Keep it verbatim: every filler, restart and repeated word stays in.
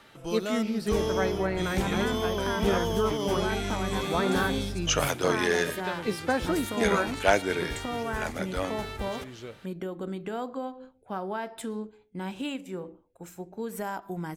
If you're using it the right way, and I, I you know, your point, why not see شهدای especially for قدر Ramadan midogo midogo kwa watu na hivyo kufukuza umaskini.